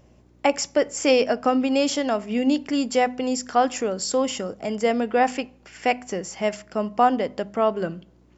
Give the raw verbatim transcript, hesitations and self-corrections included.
experts say a combination of uniquely Japanese cultural social and demographic factors have compounded the problem